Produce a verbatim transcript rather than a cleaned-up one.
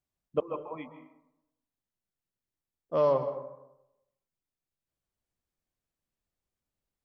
دولة قوية. اه.